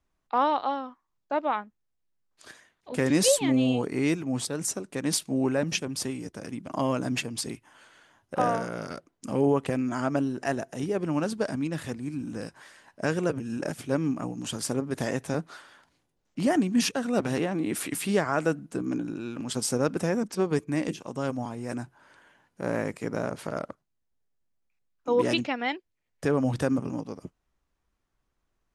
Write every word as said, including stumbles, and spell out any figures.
اه اه طبعا. كان وفي اسمه يعني. ايه المسلسل؟ كان اسمه لام شمسية تقريبا، اه لام شمسية. اه آه هو كان عمل قلق. هي بالمناسبة أمينة خليل، آه، أغلب الأفلام أو المسلسلات بتاعتها، يعني مش أغلبها، يعني في في عدد من المسلسلات بتاعتها بتبقى بتناقش قضايا معينة، آه كده، ف هو في يعني كمان. بتبقى مهتمة بالموضوع ده.